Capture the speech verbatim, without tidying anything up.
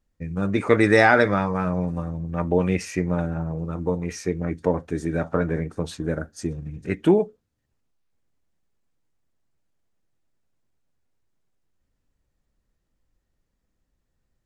Non dico l'ideale, ma, ma una, una buonissima, una buonissima ipotesi da prendere in considerazione. E tu?